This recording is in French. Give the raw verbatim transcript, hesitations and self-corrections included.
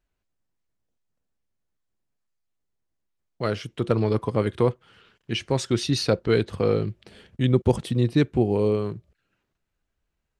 Ouais, je suis totalement d'accord avec toi et je pense qu'aussi ça peut être, heu, une opportunité pour, heu